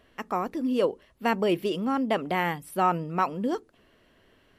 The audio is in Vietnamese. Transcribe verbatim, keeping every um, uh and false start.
đã có thương hiệu và bởi vị ngon đậm đà, giòn, mọng nước.